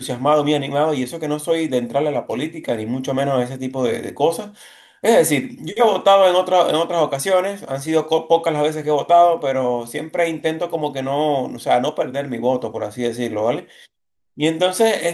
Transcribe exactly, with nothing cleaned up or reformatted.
entusiasmado, muy animado, y eso que no soy de entrarle a la política, ni mucho menos a ese tipo de, de cosas. Es decir, yo he votado en otra- en otras ocasiones, han sido co- pocas las veces que he votado, pero siempre intento como que no, o sea, no perder mi voto, por así decirlo, ¿vale? Y entonces